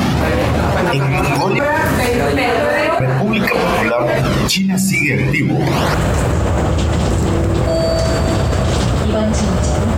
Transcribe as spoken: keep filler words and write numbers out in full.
En Mongolia, República Popular China sigue activo.